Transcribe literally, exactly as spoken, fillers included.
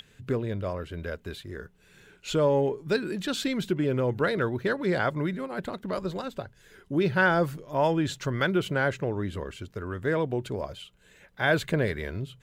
billion dollars in debt this year. So th- it just seems to be a no-brainer. Here we have, and we you and I talked about this last time, we have all these tremendous national resources that are available to us as Canadians,